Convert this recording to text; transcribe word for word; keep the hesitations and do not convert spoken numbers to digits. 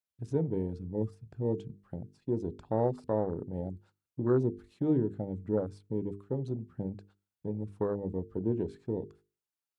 Kazembe is a most intelligent prince. He is a tall, stalwart man who wears a peculiar kind of dress made of crimson print in the form of a prodigious kilt.